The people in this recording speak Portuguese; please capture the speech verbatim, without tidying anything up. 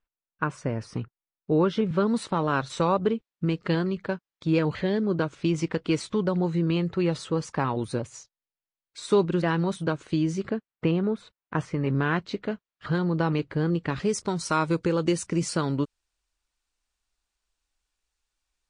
Acessem. Hoje vamos falar sobre mecânica, que é o ramo da física que estuda o movimento e as suas causas. Sobre os ramos da física, temos a cinemática, ramo da mecânica responsável pela descrição do